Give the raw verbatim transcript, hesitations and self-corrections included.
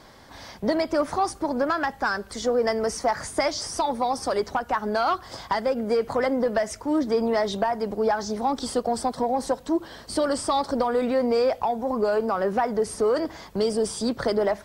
De Météo France pour demain matin, toujours une atmosphère sèche, sans vent sur les trois quarts nord, avec des problèmes de basse-couche, des nuages bas, des brouillards givrants qui se concentreront surtout sur le centre, dans le Lyonnais, en Bourgogne, dans le Val de Saône, mais aussi près de la